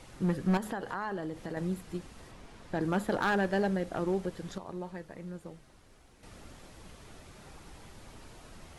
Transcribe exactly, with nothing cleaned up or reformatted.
مثل اعلى للتلاميذ دي. فالمثل اعلى ده لما يبقى روبوت ان شاء الله هيبقى ايه النظام؟